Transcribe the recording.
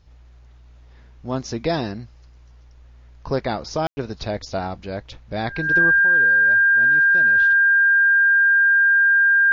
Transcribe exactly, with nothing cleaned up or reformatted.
Once again, click outside of the text object, back into the report area when you've finished,